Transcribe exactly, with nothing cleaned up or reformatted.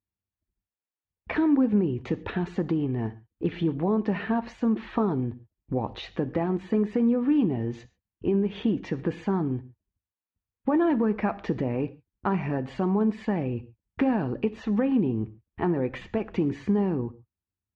Come with me to Pasadena if you want to have some fun. Watch the dancing senoritas in the heat of the sun. When I woke up today, I heard someone say, "Girl, it's raining, and they're expecting snow."